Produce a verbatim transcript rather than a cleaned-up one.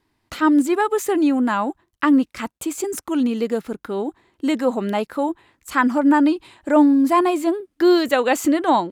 थामजिबा बोसोरनि उनाव आंनि खाथिसिन स्कुलनि लोगोफोरखौ लोगो हमनायखौ सानहरनानै रंजानायजों गोजावगासिनो दं।